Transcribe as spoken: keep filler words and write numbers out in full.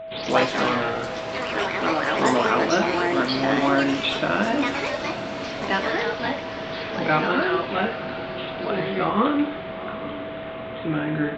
White color. Little outlet. One more on each side. Got my outlet. Got my outlet. Light on. To my group.